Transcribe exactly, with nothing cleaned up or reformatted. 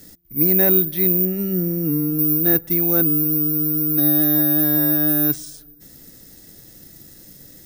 من الجنة والناس.